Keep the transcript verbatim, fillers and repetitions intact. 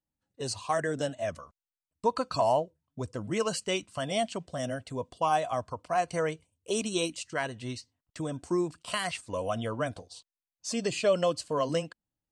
is harder than ever. Book a call with the Real Estate Financial Planner to apply our proprietary eighty-eight strategies to improve cash flow on your rentals. See the show notes for a link